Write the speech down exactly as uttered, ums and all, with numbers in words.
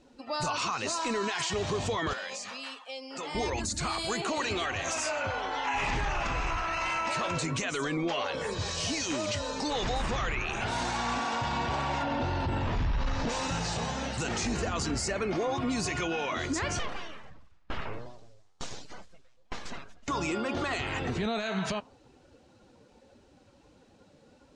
The hottest international performers, the world's top recording artists, come together in one huge global party. The two thousand seven World Music Awards. Julian McMahon. If you're not having fun.